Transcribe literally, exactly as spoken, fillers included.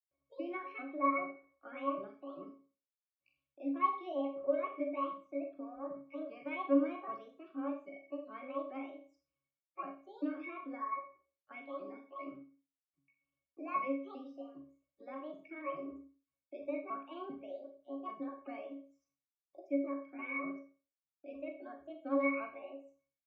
do not have blood, I am nothing. If I give all I possess to the poor, and give over my body to hardship that I may boast, but do not have love, I gain nothing. Love is patient, love is kind, it does not envy, it does not boast, it is not proud, it does not dishonor others,